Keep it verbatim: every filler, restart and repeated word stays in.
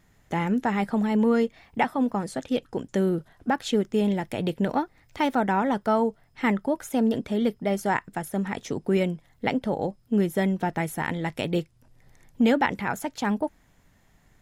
tám và hai không hai không đã không còn xuất hiện cụm từ Bắc Triều Tiên là kẻ địch nữa, thay vào đó là câu Hàn Quốc xem những thế lực đe dọa và xâm hại chủ quyền, lãnh thổ, người dân và tài sản là kẻ địch. Nếu bạn thạo sách trắng quốc